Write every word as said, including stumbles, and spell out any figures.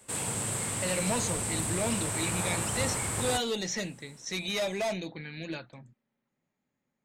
El hermoso, el blondo, el gigantesco adolescente seguía hablando con el mulato.